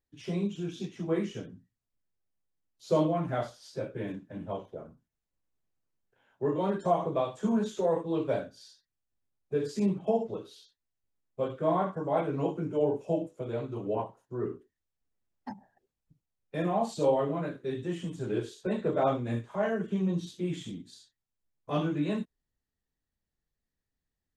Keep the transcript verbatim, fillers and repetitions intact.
to change their situation, someone has to step in and help them. We're going to talk about two historical events that seemed hopeless, but God provided an open door of hope for them to walk through. And also, I want to, in addition to this, think about an entire human species under the influence